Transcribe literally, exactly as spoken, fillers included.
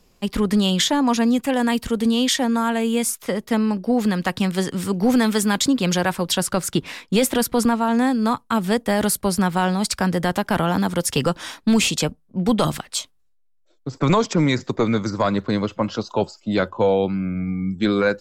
najtrudniejsze, może nie tyle najtrudniejsze, no ale jest tym głównym takim wy, głównym wyznacznikiem, że Rafał Trzaskowski jest rozpoznawalny, no a wy tę rozpoznawalność kandydata Karola Nawrockiego musicie budować. Z pewnością jest to pewne wyzwanie, ponieważ pan Trzaskowski jako wieloletni